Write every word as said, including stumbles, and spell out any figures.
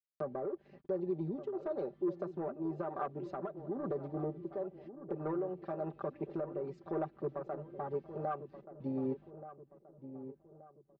baru dan juga di hujung sana Ustaz Muhammad Nizam Abdul Samad, guru dan juga merupakan penolong kanan kurikulum dari Sekolah Kebangsaan Parit enam di di